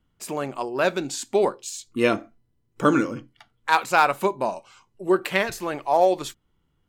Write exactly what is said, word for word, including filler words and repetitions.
canceling eleven sports. Yeah, permanently. Outside of football. We're canceling all the